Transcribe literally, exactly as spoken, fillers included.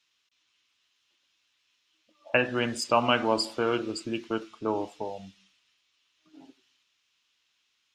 Edwin's stomach was filled with liquid chloroform.